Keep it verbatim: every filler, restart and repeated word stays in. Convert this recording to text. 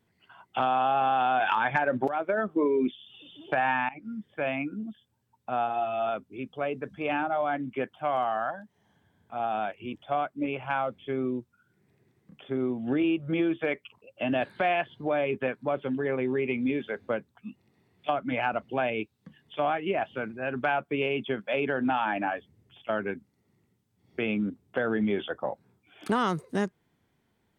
Uh, I had a brother who sang, sings. Uh, he played the piano and guitar. Uh, he taught me how to to read music in a fast way that wasn't really reading music, but taught me how to play. So, I, yes, at about the age of eight or nine, I started being very musical. Oh, that